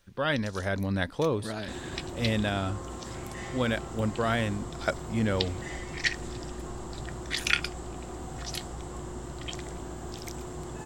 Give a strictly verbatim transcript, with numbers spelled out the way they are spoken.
Brian never had one that close. Right. And uh, when when Brian, you know,